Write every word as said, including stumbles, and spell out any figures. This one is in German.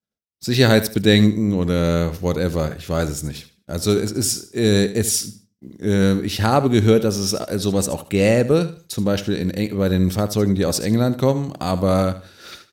Sicherheitsbedenken oder whatever, ich weiß es nicht. Also es ist, äh, es, äh, ich habe gehört, dass es sowas auch gäbe, zum Beispiel in, bei den Fahrzeugen, die aus England kommen, aber